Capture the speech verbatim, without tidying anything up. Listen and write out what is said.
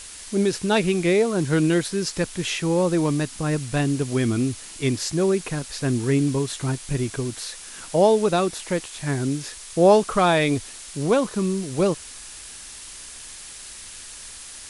When Miss Nightingale and her nurses stepped ashore, they were met by a band of women in snowy caps and rainbow-striped petticoats, all with outstretched hands, all crying, "Welcome, welcome."